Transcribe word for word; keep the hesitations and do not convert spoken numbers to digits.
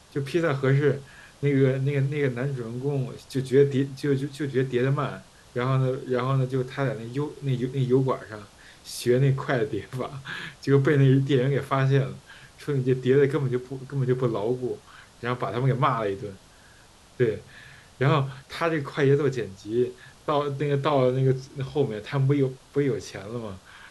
就披萨合适，那个那个那个男主人公就觉得叠就就就觉得叠得慢，然后呢然后呢就他在那油那油那油管上学那快的叠法，结果被那店员给发现了，说你这叠的根本就不根本就不牢固，然后把他们给骂了一顿。对，然后他这个快节奏剪辑到那个到了那个后面，他们不有不有钱了吗？